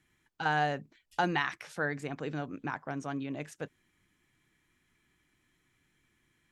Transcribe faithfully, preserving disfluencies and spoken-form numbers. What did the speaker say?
uh, a Mac, for example, even though Mac runs on Unix, but